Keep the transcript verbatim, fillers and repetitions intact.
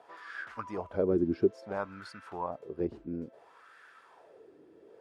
und die auch teilweise geschützt werden müssen vor rechten